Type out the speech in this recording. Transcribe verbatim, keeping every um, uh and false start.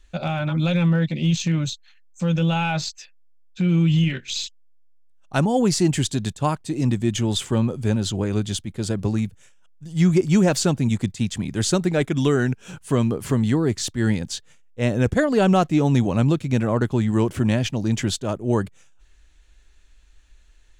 uh, Latin American issues for the last two years. I'm always interested to talk to individuals from Venezuela just because I believe you you have something you could teach me. There's something I could learn from from your experience. And apparently I'm not the only one. I'm looking at an article you wrote for national interest dot org.